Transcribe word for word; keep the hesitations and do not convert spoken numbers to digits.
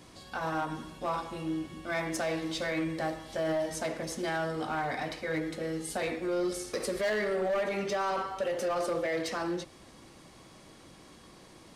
um, walking around site ensuring that the site personnel are adhering to site rules. It's a very rewarding job, but it's also very challenging.